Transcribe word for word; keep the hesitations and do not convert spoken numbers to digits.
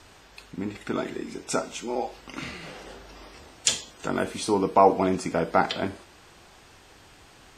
manipulate these a touch more. Don't know if you saw the bolt wanting to go back then.